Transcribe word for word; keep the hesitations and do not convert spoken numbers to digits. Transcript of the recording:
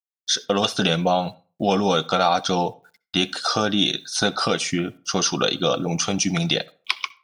是俄罗斯联邦沃洛格达州迪科利斯克区所属的一个农村居民点。